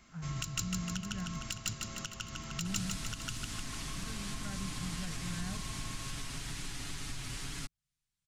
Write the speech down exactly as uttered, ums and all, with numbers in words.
อ่าอย่างนี้นะกลายเป็นถุงใหญ่ไปแล้ว